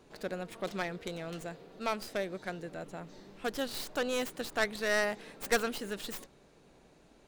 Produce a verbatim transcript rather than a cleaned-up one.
które na przykład mają pieniądze. Mam swojego kandydata. Chociaż to nie jest też tak, że zgadzam się ze wszystkim.